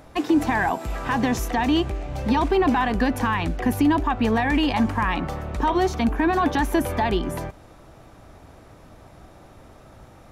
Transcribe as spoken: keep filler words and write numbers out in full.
Quintero had their study Yelping About a Good Time, Casino Popularity and Crime, published in Criminal Justice Studies.